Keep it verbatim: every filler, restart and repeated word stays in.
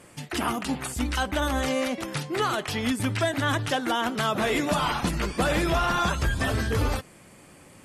चाबुक सी अदाएं, ना चीज पे ना चलाना, भाई वाह भाई वाह।